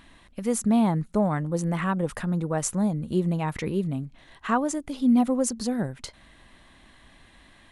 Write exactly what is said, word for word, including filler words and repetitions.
If this man, Thorn, was in the habit of coming to West Lynne evening after evening, how was it that he never was observed?